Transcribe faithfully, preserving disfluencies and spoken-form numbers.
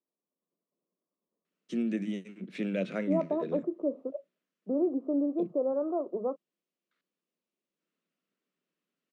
Kin dediğin filmler hangi? Ya ben açıkçası beni düşündürecek şeylerden de uzak